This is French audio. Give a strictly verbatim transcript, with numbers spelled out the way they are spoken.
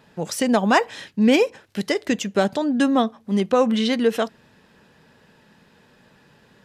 Bon, c'est normal, mais peut-être que tu peux attendre demain. On n'est pas obligé de le faire